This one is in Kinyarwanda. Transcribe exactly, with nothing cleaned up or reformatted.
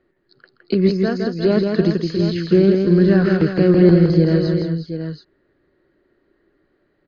Ibisasu byaturikijwe muri Afurika y'Uburengerazuba.